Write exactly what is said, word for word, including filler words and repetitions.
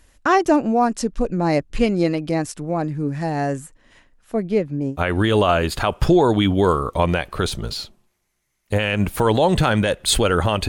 I don't want to put my opinion against one who has. Forgive me. I realized how poor we were on that Christmas. And for a long time, that sweater haunted